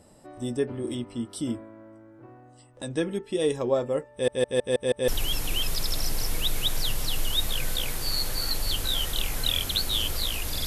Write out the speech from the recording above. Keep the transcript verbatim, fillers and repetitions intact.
the W E P key. And W P A, however, uh, uh, uh, uh,